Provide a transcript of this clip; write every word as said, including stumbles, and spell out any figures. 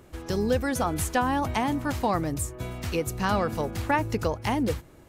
delivers on style and performance. It's powerful, practical, and